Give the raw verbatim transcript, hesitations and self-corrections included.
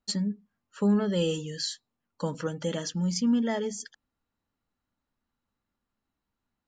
fue uno de ellos, con fronteras muy similares